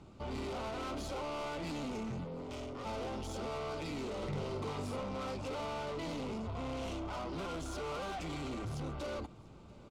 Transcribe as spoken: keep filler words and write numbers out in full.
I'm sorry, I am sorry, I don't go from my journey. I'm not sorry to the